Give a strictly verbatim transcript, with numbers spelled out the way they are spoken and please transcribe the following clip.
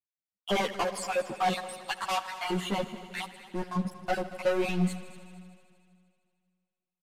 It also claims a combination with forms of variance.